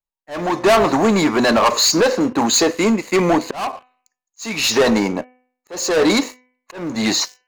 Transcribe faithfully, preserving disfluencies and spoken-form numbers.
Amuda d win yebnan ɣef snat n tewsatin timuta d tigejdanin, tasarit, tamedyezt.